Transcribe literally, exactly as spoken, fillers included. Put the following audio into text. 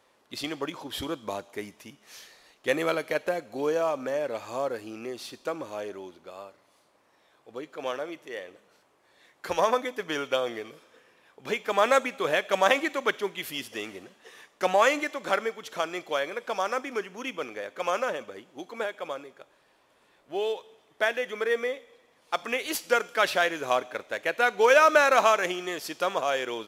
किसी ने बड़ी खूबसूरत बात कही थी। कहने वाला कहता है, गोया मैं रहा रहीने सितम हाय रोजगार। ओ भाई कमाना भी तो है ना, कमावांगे तो बिल देंगे ना भाई, कमाना भी तो है, कमाएंगे तो बच्चों की फीस देंगे ना, कमाएंगे तो घर में कुछ खाने को आएगा ना, कमाना भी मजबूरी बन गया, कमाना है भाई, हुक्म है कमाने का। वो पहले जुमरे में अपने इस दर्द का शायर इजहार करता है, कहता है गोया मैं रहा रहीने सितम हाय रोज